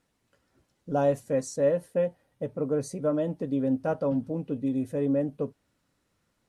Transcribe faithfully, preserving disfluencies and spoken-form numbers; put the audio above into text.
La F S F è progressivamente diventata un punto di riferimento